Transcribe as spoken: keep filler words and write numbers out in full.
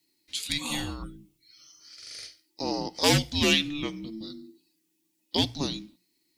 figure. Uh, outline lang naman. Outline.